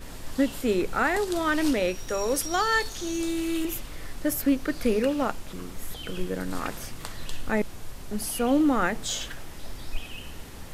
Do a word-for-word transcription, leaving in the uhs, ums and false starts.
Let's see, I want to make those Latkes. The sweet potato Latkes, believe it or not. I love them so much.